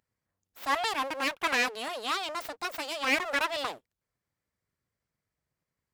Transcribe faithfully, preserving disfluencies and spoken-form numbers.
சொல்லி ரெண்டு நாட்கள் ஆகியும் ஏன் என்ன சுத்தம் செய்ய யாரும் வரவில்லை?